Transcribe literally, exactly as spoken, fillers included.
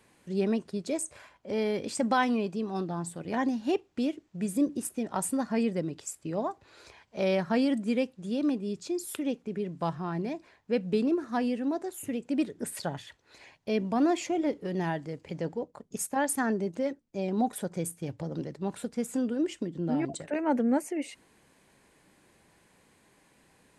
yemek yiyeceğiz. Ee, işte banyo edeyim ondan sonra. Yani hep bir bizim iste aslında hayır demek istiyor. Ee, hayır direkt diyemediği için sürekli bir bahane ve benim hayırıma da sürekli bir ısrar. Ee, bana şöyle önerdi pedagog. İstersen dedi e, Mokso testi yapalım dedi. Mokso testini duymuş muydun daha önce? Yok, duymadım. Nasıl bir şey?